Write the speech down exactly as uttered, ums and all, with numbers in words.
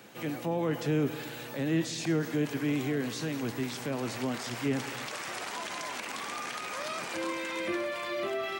Looking forward to, and it's sure good to be here and sing with these fellas once again.